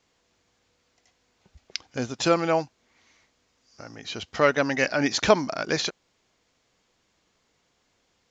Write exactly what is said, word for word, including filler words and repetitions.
There's the terminal. I mean, it's just programming it, and it's come back. Let's